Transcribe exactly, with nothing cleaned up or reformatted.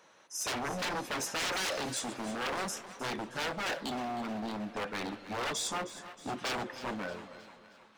Según manifestaba en sus memorias, se educaba en un ambiente religioso y tradicional.